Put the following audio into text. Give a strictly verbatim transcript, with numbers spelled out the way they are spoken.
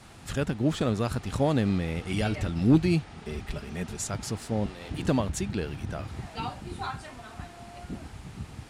נבחרת הגרוף של המזרח התיכון הם אייל תלמודי, קלרינט וסקסופון, איתמר ציגלר, גיטרה.